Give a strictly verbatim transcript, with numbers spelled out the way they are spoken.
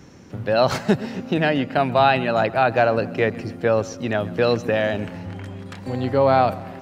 Bill, you know, you come by and you're like, oh, I gotta look good because Bill's, you know, Bill's there. And when you go out